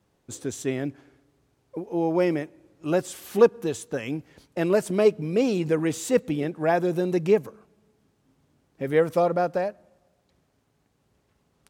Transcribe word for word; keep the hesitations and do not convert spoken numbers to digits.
to sin. Well, wait a minute. Let's flip this thing and let's make me the recipient rather than the giver. Have you ever thought about that?